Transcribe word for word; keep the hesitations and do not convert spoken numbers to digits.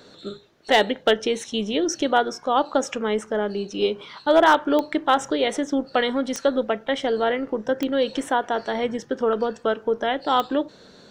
Fabric purchase कीजिए, उसके बाद उसको आप कस्टमाइज़ करा लीजिए। अगर आप लोग के पास कोई ऐसे सूट पड़े हों जिसका दुपट्टा, शलवार एंड कुर्ता तीनों एक ही साथ आता है, जिस पे थोड़ा बहुत वर्क होता है, तो आप लोग